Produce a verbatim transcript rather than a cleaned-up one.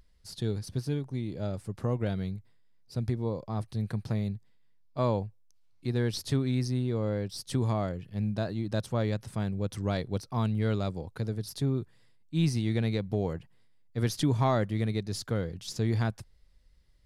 too, specifically uh, for programming. Some people often complain, oh, either it's too easy or it's too hard, and that you that's why you have to find what's right, what's on your level. Because if it's too easy, you're gonna get bored. If it's too hard, you're gonna get discouraged. So you have to